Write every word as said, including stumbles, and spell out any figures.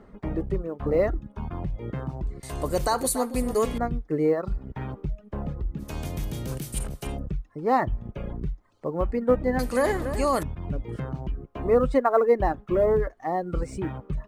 Pindutin mo yung clear. Pagkatapos magpindot ng clear, ayan. Pag mapindot niya ng clear, yun. Meron siya nakalagay na clear and receipt.